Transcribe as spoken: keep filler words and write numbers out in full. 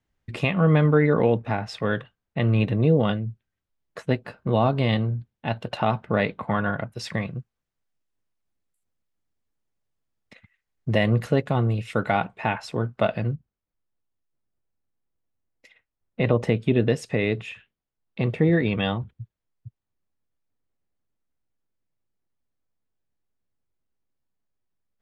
You can't remember your old password and need a new one. Click Login at the top right corner of the screen. Then click on the Forgot Password button. It'll take you to this page. Enter your email.